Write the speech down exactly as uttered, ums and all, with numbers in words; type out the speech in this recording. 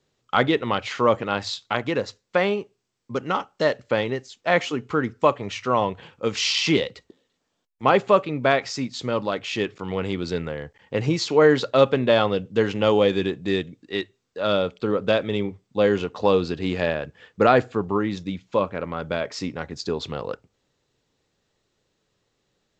I get into my truck and I, I get a faint, but not that faint. It's actually pretty fucking strong of shit. My fucking backseat smelled like shit from when he was in there. And he swears up and down that there's no way that it did it uh, through that many layers of clothes that he had. But I Febrezed the fuck out of my backseat and I could still smell it.